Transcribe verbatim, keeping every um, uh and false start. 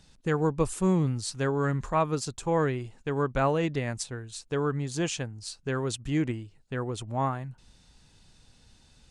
There were buffoons, there were improvisatori, there were ballet dancers, there were musicians, there was beauty, there was wine.